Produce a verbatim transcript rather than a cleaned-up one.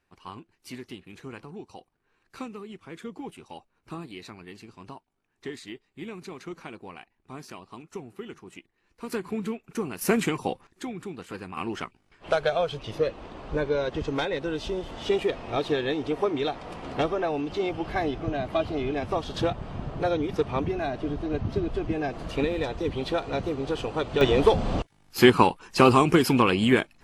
小唐骑着电瓶车来到路口，看到一排车过去后，他也上了人行横道。这时，一辆轿车开了过来，把小唐撞飞了出去。他在空中转了三圈后，重重地摔在马路上。大概二十几岁，那个就是满脸都是鲜鲜血，而且人已经昏迷了。然后呢，我们进一步看以后呢，发现有一辆肇事车。那个女子旁边呢，就是这个这个这边呢，停了一辆电瓶车，那电瓶车损坏比较严重。随后，小唐被送到了医院。